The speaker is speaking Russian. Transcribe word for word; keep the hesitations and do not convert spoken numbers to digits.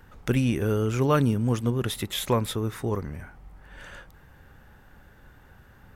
При э, желании можно вырастить в сланцевой форме.